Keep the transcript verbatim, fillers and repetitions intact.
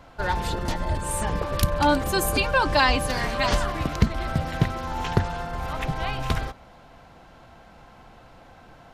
Eruption that is. Um, so Steamboat Geyser has...